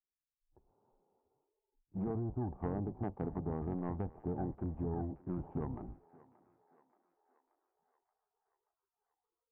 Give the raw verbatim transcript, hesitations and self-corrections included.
Juryns ordförande knackade på dörren och väckte onkel Joe ur slummen.